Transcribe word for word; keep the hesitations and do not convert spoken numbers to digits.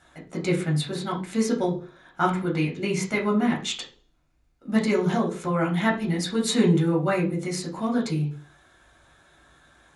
The difference was not visible. Outwardly, at least, they were matched. But ill health or unhappiness would soon do away with this equality.